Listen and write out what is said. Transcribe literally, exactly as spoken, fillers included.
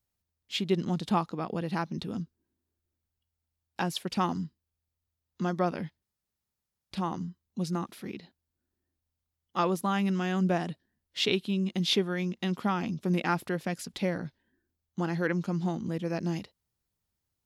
She didn't want to talk about what had happened to him. As for Tom, my brother, Tom was not freed. I was lying in my own bed, shaking and shivering and crying from the after effects of terror, when I heard him come home later that night.